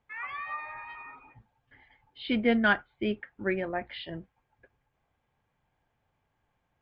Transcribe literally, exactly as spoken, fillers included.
She did not seek re-election.